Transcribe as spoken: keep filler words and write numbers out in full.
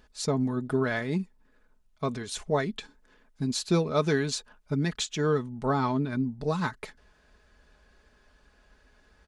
Some were gray, others white, and still others a mixture of brown and black.